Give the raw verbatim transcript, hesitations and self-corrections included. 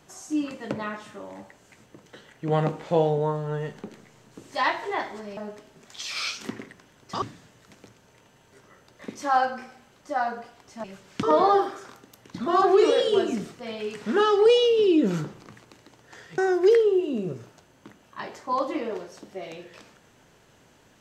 see the natural. You want to pull on it? Definitely. Tug, tug, tug. tug. Told, told you it was fake. Ma weave. Ma weave. I told you it was fake.